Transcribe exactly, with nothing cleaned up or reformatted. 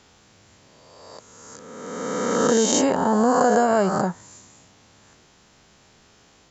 включи а ну ка давай ка